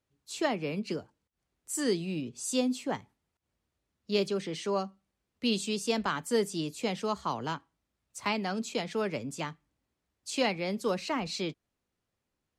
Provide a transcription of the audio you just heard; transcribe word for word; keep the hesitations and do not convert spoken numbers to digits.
劝人者，自欲先劝。也就是说，必须先把自己劝说好了，才能劝说人家，劝人做善事。